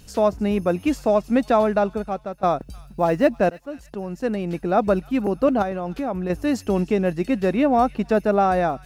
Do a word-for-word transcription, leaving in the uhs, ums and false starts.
Sauce नहीं बल्कि sauce में चावल डालकर खाता था। वाइजैक दरअसल स्टोन से नहीं निकला बल्कि वो तो डायनोंग के हमले से स्टोन की एनर्जी के जरिए वहाँ खींचा चला आया।